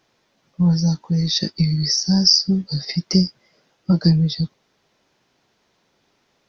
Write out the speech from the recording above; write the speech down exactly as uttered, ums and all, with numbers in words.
ngo bazakoresha ibi bisasu bafite bagamije